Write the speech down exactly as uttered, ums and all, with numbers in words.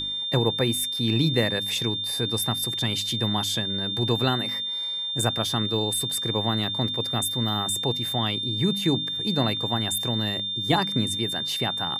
europejski lider wśród dostawców części do maszyn budowlanych. Zapraszam do subskrybowania kont podcastu na Spotify i YouTube i do lajkowania strony Jak nie zwiedzać świata.